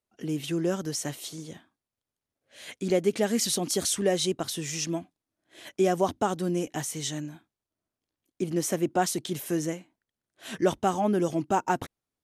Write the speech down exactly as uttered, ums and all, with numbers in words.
les violeurs de sa fille. Il a déclaré se sentir soulagé par ce jugement et avoir pardonné à ces jeunes. Ils ne savaient pas ce qu'ils faisaient. Leurs parents ne leur ont pas appris